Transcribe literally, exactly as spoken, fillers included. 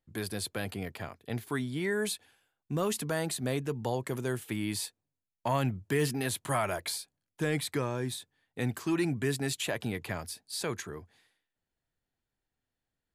business banking account. And for years, most banks made the bulk of their fees on business products. Thanks, guys. Including business checking accounts. So true.